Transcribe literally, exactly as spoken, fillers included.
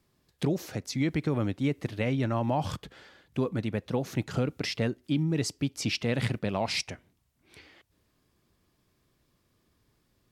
Darauf hat es Übungen, wenn man die der Reihe nach macht, tut man die betroffene Körperstelle immer ein bisschen stärker belasten.